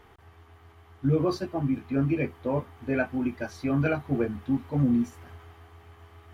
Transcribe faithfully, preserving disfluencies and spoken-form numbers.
Luego se convirtió en director de la Publicación de la Juventud Comunista.